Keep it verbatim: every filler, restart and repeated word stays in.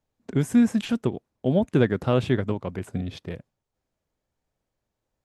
うすうすちょっと思ってたけど正しいかどうかは別にして。